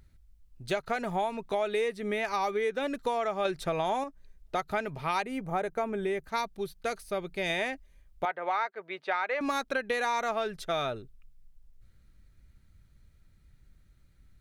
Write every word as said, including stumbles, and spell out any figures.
जखन हम कॉलेजमे आवेदन कऽ रहल छलहुँ तखन भारी भरकम लेखा पुस्तकसभकेँ पढ़बाक विचारे मात्र डेरा रहल छल।